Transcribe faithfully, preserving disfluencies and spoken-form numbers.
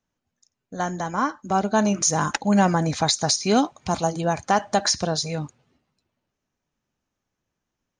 L'endemà va organitzar una manifestació per la llibertat d'expressió.